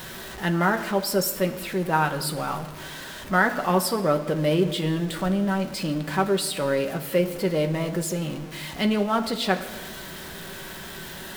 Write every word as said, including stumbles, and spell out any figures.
And Mark helps us think through that as well. Mark also wrote the May-June twenty nineteen cover story of Faith Today magazine, and you'll want to check